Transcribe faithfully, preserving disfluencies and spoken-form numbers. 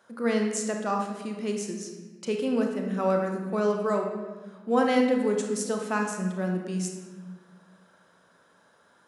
Grin stepped off a few paces, taking with him, however, the coil of rope, one end of which was still fastened round the beast.